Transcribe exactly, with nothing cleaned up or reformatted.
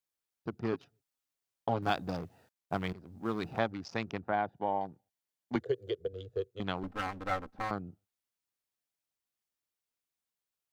to pitch on that day. I mean, really heavy sinking fastball. We couldn't get beneath it. You know, we grounded out a ton.